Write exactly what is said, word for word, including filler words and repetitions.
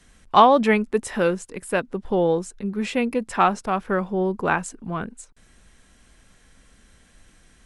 All drank the toast except the Poles, and Grushenka tossed off her whole glass at once.